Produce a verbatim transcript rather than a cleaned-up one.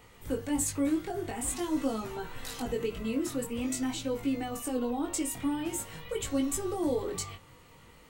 For Best Group and Best Album. Other big news was the International Female Solo Artist Prize, which went to Lorde.